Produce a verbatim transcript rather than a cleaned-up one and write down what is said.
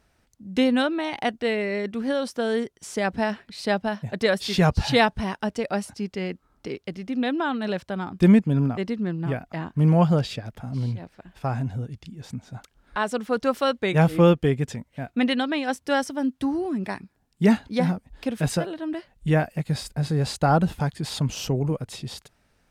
Det er noget med, at øh, du hedder jo stadig Sherpa, Sherpa, ja. og det er også dit Sherpa. Sherpa, og det er også dit, øh, det, er det dit mellemnavn eller efternavn? Det er mit mellemnavn. Det er dit mellemnavn, ja. ja. Min mor hedder Sherpa, og min Sherpa. far han hedder Ediasen. Så. Altså, du, får, du har fået begge Jeg har fået begge ting, ja. Men det er noget med, at også, du har også været en duo engang. Ja, ja. Det har vi. Kan du fortælle altså, lidt om det? Ja, jeg, kan, altså, jeg startede faktisk som soloartist